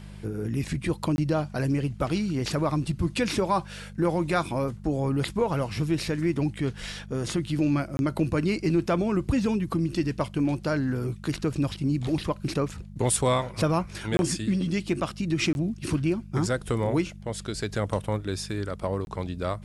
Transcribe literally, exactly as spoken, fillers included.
euh, les futurs candidats à la mairie de Paris et savoir un petit peu quel sera le regard euh, pour le sport. Alors je vais saluer donc euh, ceux qui vont m'accompagner et notamment le président du comité départemental euh, Christophe Nortini. Bonsoir Christophe. Bonsoir. Ça va? Merci. Donc, une idée qui est partie de chez vous, il faut le dire. Hein? Exactement. Oui. Je pense que c'était important de laisser la parole aux candidats